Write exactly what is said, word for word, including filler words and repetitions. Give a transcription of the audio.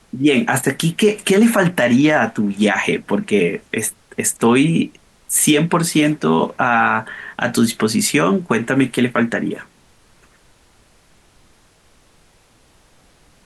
Bien, hasta aquí, ¿qué, qué le faltaría a tu viaje? Porque es- estoy cien por ciento a, a tu disposición. Cuéntame qué le faltaría.